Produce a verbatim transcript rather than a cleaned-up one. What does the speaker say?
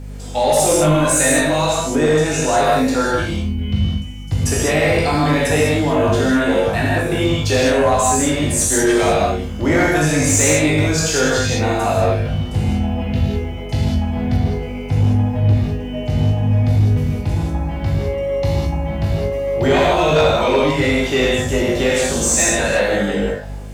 also known as Santa Claus, lived his life in Turkey. Today, I'm going to take you on a journey of empathy, generosity, and spirituality. We are visiting Saint Nicholas Church in Antalya. We all know that well-behaved kids get gifts from Santa every year.